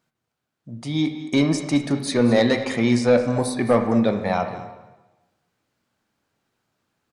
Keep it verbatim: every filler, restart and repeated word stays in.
Die institutionelle Krise muss überwunden werden.